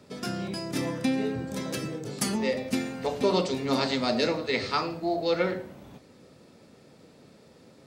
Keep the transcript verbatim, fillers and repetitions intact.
네, 독도도 중요하지만 여러분들이 한국어를